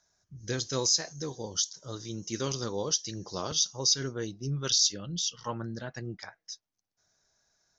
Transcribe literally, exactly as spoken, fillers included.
Des del set d'agost al vint-i-dos d'agost inclòs, el servei d'inversions romandrà tancat.